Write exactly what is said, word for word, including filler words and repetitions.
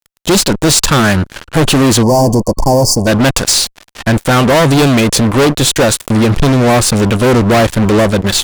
Just at this time, Hercules arrived at the palace of Admetus, and found all the inmates in great distress for the impending loss of the devoted wife and beloved mistress.